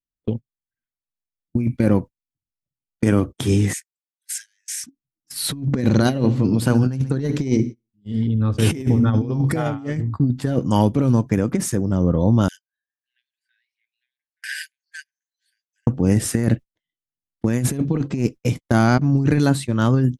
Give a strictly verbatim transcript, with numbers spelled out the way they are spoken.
Tú. Uy, pero, pero que es súper raro. O sea, una historia que, Y no sé, que tipo una nunca bruja. había escuchado. No, pero no creo que sea una broma. No puede ser. Puede ser porque está muy relacionado el